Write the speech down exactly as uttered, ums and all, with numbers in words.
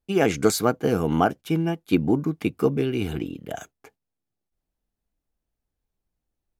I až do svatého Martina ti budu ty kobily hlídat.